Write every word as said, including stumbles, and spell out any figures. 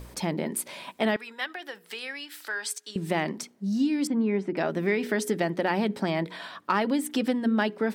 attendance. And I remember the very first event years and years ago, the very first event that I had planned, I was given the microphone